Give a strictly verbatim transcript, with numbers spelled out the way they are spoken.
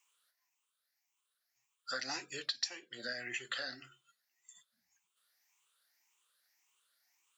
I'd like you to take me there if you can.